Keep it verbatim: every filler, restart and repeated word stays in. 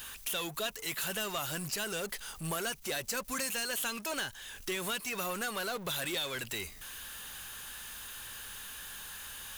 चौकात एखादा वाहन चालक मला त्याच्या पुढे जायला सांगतो ना, तेव्हा ती भावना मला भारी आवडते.